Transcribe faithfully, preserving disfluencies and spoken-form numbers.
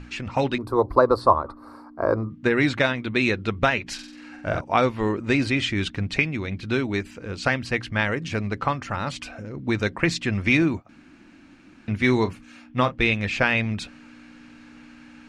holding to a plebiscite. And there is going to be a debate uh, over these issues continuing to do with uh, same-sex marriage and the contrast uh, with a Christian view, in view of not being ashamed